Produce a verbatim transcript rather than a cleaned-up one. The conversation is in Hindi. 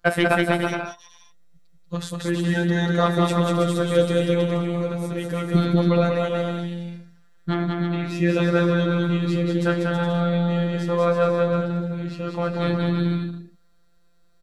Australia काफी अफ्रीका की बड़ा ये लग रहा है ये अच्छा अच्छा ये सब आ जाता है